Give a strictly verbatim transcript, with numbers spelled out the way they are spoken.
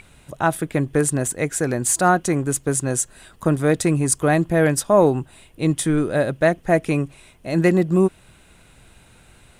African business excellence, starting this business, converting his grandparents' home into a backpacking, and then it moved